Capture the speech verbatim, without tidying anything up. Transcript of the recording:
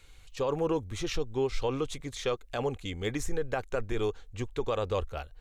চর্মরোগ বিশেষজ্ঞ, শল্যচিকিৎসক এমনকি মেডিসিনের ডাক্তারদেরও যুক্ত করা দরকার